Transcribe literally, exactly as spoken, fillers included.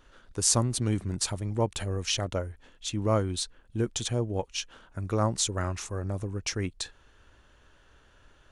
The sun's movements having robbed her of shadow, she rose, looked at her watch, and glanced around for another retreat.